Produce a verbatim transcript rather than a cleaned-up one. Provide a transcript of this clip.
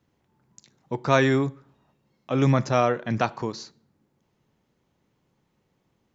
Okayu, Alu Matar, and tacos.